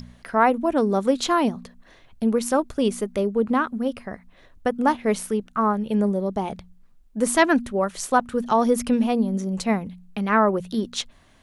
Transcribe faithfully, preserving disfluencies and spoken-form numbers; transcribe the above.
cried, "What a lovely child!" and were so pleased that they would not wake her, but let her sleep on in the little bed. The seventh dwarf slept with all his companions in turn, an hour with each.